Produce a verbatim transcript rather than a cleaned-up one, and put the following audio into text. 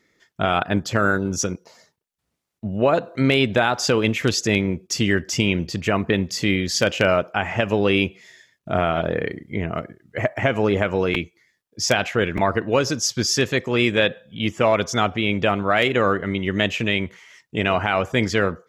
uh, and turns. And what made that so interesting to your team to jump into such a, a heavily, uh, you know, he- heavily, heavily saturated market? Was it specifically that you thought it's not being done right? Or, I mean, you're mentioning, you know, how things are